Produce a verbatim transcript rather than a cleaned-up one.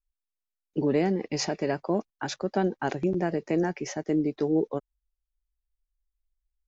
Gurean, esaterako, askotan argindar etenak izaten ditugu orduan.